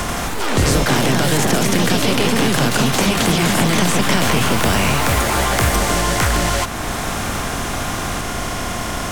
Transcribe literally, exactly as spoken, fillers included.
Sogar der Barista aus dem Café gegenüber kommt täglich auf eine Tasse Kaffee vorbei.